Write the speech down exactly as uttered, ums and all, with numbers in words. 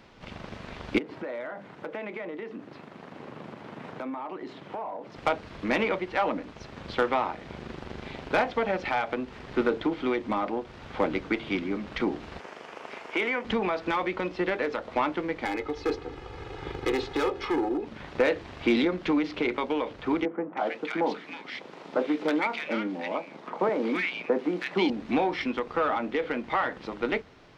It's there, but then again, it isn't. The model is false, but many of its elements survive. That's what has happened to the two-fluid model for liquid helium two. Helium two must now be considered as a quantum mechanical system. It is still true that helium two is capable of two different types of motion, but we cannot anymore claim that these two motions occur on different parts of the liquid.